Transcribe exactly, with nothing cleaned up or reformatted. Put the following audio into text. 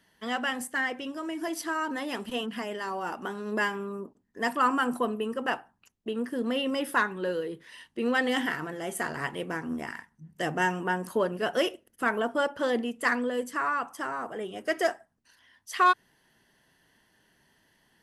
แล้วบางสไตล์ปิงก็ไม่ค่อยชอบนะอย่างเพลงไทยเราอ่ะบางบางนักร้องบางคนปิงก็แบบปิงคือไม่ไม่ฟังเลยปิงว่าเนื้อหามันไร้สาระในบางอย่างแต่บางบางคนก็เอ้ยฟังแล้วเพลิดเพลินดีจังเลยชอบชอบอะไรเงี้ยก็จะ